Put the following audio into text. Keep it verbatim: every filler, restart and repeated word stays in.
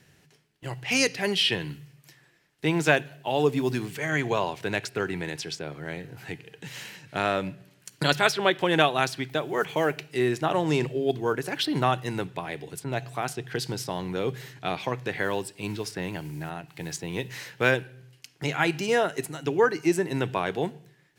You know, pay attention. Things that all of you will do very well for the next thirty minutes or so, right? Like, um, now, as Pastor Mike pointed out last week, that word hark is not only an old word, it's actually not in the Bible. It's in that classic Christmas song, though, uh, Hark the Heralds, Angels Sing. I'm not going to sing it. But the idea, it's not, the word isn't in the Bible,